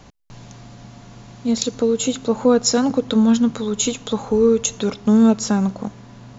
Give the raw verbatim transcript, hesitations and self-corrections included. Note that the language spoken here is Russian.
если получить плохую оценку то можно получить плохую четвертную оценку